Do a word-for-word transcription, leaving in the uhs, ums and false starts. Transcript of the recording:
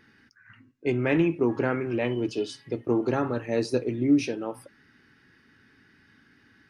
In many programming languages, the programmer has the illusion of